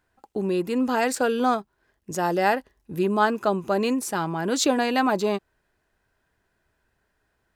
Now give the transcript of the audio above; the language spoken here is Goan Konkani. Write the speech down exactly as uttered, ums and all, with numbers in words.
उमेदीन भायर सरलों जाल्यार विमान कंपनीन सामानूच शेणयलें म्हाजें.